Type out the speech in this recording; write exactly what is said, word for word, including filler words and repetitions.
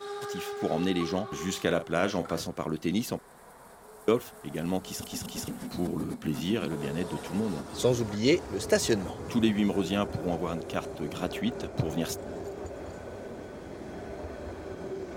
pour emmener les gens jusqu'à la plage en passant par le tennis, en golf également qui serait pour le plaisir et le bien-être de tout le monde. Sans oublier le stationnement. Tous les Wimerosiens pourront avoir une carte gratuite pour venir